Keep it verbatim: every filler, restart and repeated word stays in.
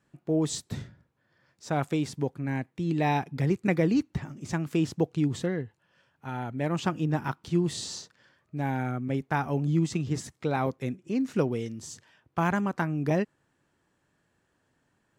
post sa Facebook na tila galit na galit ang isang Facebook user. Uh, meron siyang ina-accuse na may taong using his clout and influence para matanggal